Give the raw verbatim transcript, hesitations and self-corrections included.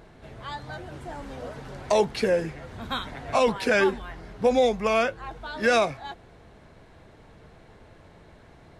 I let him tell me what to do. Okay. Okay. Come on, come on blood. I yeah.